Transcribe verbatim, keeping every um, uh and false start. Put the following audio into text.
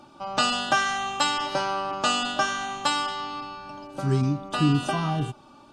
Three, two, five.